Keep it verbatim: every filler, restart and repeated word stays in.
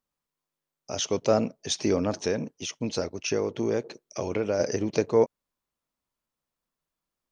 Askotan ez dio onartzen hizkuntza gutxiagotuek aurrera eruteko aukera izango dutela.